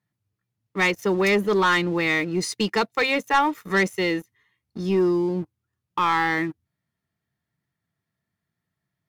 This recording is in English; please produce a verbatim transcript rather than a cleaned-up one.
right? So where's the line where you speak up for yourself versus you are